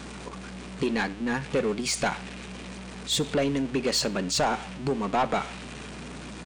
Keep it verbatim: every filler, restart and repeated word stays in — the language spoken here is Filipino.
Linag na terorista. Supply ng bigas sa bansa bumababa.